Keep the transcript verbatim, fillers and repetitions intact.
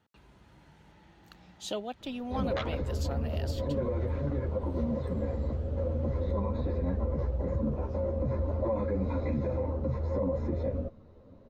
So what do you want to be? The son asked.